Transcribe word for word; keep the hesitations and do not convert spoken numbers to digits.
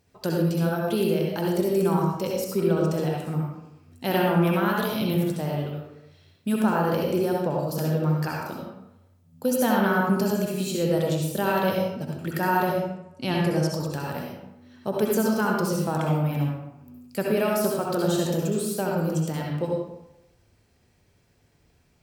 Il ventinove aprile alle tre di notte squillò il telefono. Erano mia madre e mio fratello. Mio padre di lì a poco sarebbe mancato. Questa è una puntata difficile da registrare, da pubblicare e anche da ascoltare. Ho pensato tanto se farla o meno. Capirò se ho fatto la scelta giusta con il tempo.